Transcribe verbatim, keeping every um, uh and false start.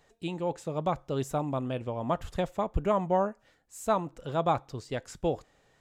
Ingår också rabatter i samband med våra matchträffar på Drumbar samt rabatt hos Jacksport.